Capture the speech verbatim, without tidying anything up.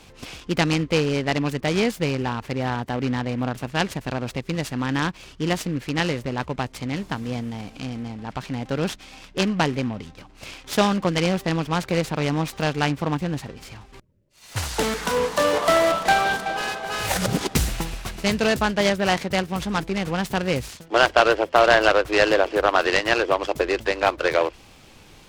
Y también te daremos detalles de la Feria Taurina de Moralzarzal, se ha cerrado este fin de semana, y las semifinales de la Copa Chenel, también en la página de toros en Valdemorillo. Son contenidos, tenemos más que desarrollamos tras la información de servicio. Centro de pantallas de la E G T, Alfonso Martínez, buenas tardes. Buenas tardes. Hasta ahora en la red vial de la Sierra Madrileña les vamos a pedir tengan precaución.